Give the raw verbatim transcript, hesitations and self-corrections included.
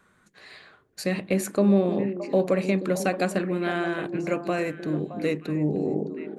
O sea, es como, o por ejemplo, sacas alguna ropa de tu, de tu